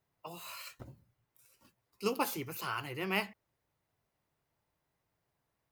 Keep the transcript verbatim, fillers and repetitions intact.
อ๋อ รู้ ภาษีภาษาหน่อยได้ไหม?